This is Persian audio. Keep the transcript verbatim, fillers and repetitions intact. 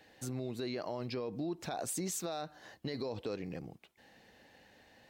موزه آنجا بود تأسیس و نگهداری نمود.